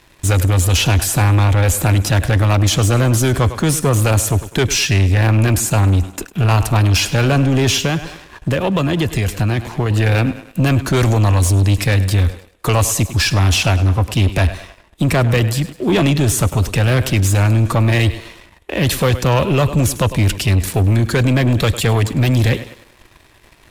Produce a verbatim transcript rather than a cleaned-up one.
nemzetgazdaság számára, ezt állítják legalábbis az elemzők. A közgazdászok többsége nem számít látványos fellendülésre, de abban egyetértenek, hogy nem körvonalazódik egy klasszikus válságnak a képe. Inkább egy olyan időszakot kell elképzelnünk, amely egyfajta lakmuszpapírként fog működni, megmutatja, hogy mennyire